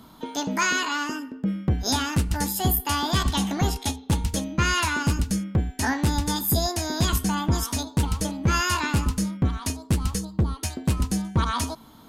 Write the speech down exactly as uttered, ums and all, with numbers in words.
капибара. Я пушистая, как мышка, капибара. У меня синие штанишки, капибара.